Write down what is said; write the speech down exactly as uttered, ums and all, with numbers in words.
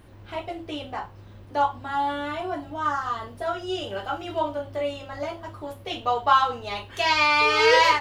ให้เป็นธีมแบบดอกไม้หวานๆเจ้าหญิงแล้วก็มีวงดนตรีมาเล่นอะคูสติกเบาๆอย่างเงี้ยแก